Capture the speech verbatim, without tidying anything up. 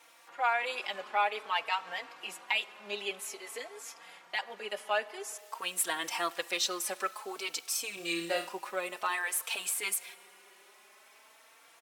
Priority and the priority of my government is eight million citizens. That will be the focus. Queensland health officials have recorded two new local coronavirus cases.